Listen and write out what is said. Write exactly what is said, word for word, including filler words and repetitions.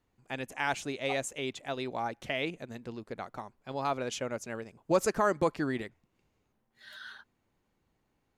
And it's Ashley, A S H L E Y K, and then DeLuca dot com. And we'll have it in the show notes and everything. What's the current book you're reading?